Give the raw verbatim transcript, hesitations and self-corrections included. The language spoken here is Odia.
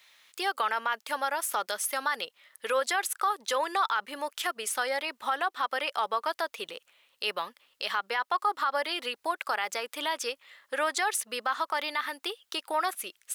ଭାରତୀୟ ଗଣମାଧ୍ୟମର ସଦସ୍ୟମାନେ ରୋଜର୍ସଙ୍କ ଯୌନ ଆଭିମୁଖ୍ୟ ବିଷୟରେ ଭଲ ଭାବରେ ଅବଗତ ଥିଲେ ଏବଂ ଏହା ବ୍ୟାପକ ଭାବରେ ରିପୋର୍ଟ କରାଯାଇଥିଲା ଯେ ରୋଜର୍ସ ବିବାହ କରିନାହାନ୍ତି କି କୌଣସି